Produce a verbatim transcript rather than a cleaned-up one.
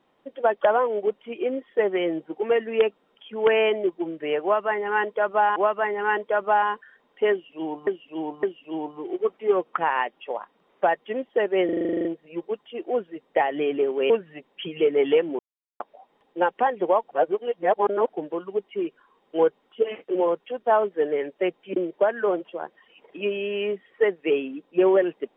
Futhi bacabanga ukuthi imisebenzi kumele uyekhiweni kumbe kwabanye abantu aba kwabanye abantu abaphezulu phezulu ukuthi yoqhatshwa. But imisebenzi ukuthi uzidalele wena uziphilele lemuntu yakho. Ngaphandle kwakho bazokuthi yabona ukhumbula ukuthi ngo two thousand thirteen kwalonchwa i-survey ye-World